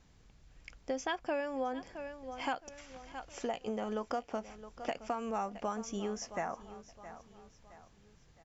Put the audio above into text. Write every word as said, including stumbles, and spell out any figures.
the south Korean won held flat in the local platform while bond yields fell